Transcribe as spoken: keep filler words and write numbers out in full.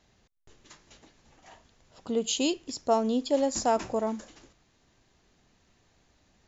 включи исполнителя сакура